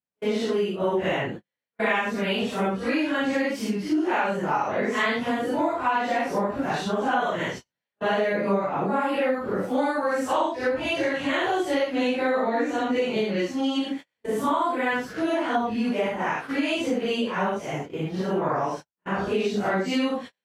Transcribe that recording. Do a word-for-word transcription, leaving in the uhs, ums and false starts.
Initially open. Grants range from three hundred dollars to two thousand dollars and can support projects or professional development. Whether you're a writer, performer, sculptor, painter, candlestick maker, or something in between, the small grants could help you get that creativity out and into the world. Applications are due